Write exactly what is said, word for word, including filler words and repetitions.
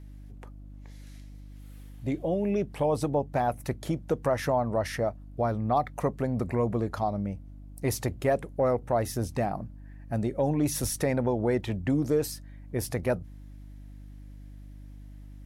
The only plausible path to keep the pressure on Russia while not crippling the global economy is to get oil prices down. And the only sustainable way to do this is to get